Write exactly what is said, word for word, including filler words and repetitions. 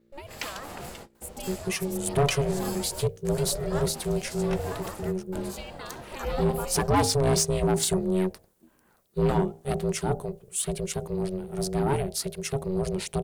Устойчивый выросла и растет человек этот ключ. Согласен я с ней во всем, нет. Но этому человеку, с этим человеком можно разговаривать, с этим человеком можно что-то